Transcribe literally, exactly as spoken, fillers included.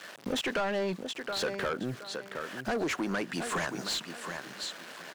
Mister Darnay, Mister Darnay, said Carton, said Carton, I wish we might be I friends. Be friends.